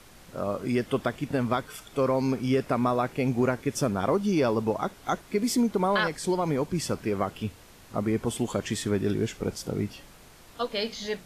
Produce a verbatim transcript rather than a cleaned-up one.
je to taký ten vak, v ktorom je tá malá kengura, keď sa narodí? Alebo ak, ak, keby si mi to mala nejak slovami opísať, tie vaky, aby jej posluchači si vedeli vieš predstaviť. OK, čiže